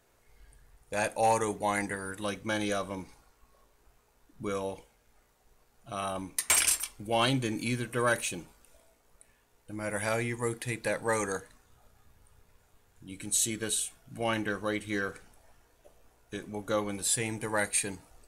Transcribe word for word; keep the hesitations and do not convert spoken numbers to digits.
that auto winder, like many of them, will um, wind in either direction. No matter how you rotate that rotor, you can see this winder right here. It will go in the same direction